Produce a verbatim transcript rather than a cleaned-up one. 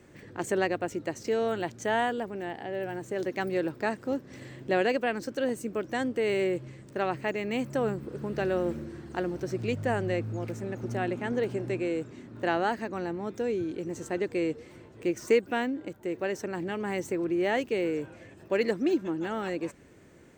hacer la capacitación, las charlas, bueno, ahora van a hacer el recambio de los cascos. La verdad que para nosotros es importante trabajar en esto junto a los, a los motociclistas, donde, como recién lo escuchaba Alejandro, hay gente que trabaja con la moto y es necesario que, que sepan este, cuáles son las normas de seguridad y que por ellos mismos, ¿no? De que